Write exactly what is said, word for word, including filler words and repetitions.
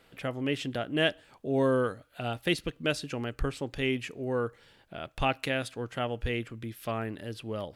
travelmation dot net, or uh, Facebook message on my personal page, or uh, podcast or travel page would be fine as well.